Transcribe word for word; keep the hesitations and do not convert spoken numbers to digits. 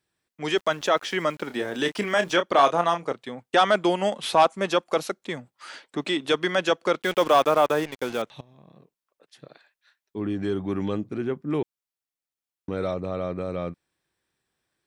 मुझे पंचाक्षरी मंत्र दिया है, लेकिन मैं जप राधा नाम करती हूँ, क्या मैं दोनों साथ में जप कर सकती हूँ? क्योंकि जब भी मैं जप करती हूँ तब राधा राधा ही निकल जाता है। हाँ, अच्छा है, थोड़ी देर गुरु मंत्र जप लो, मैं राधा राधा राधा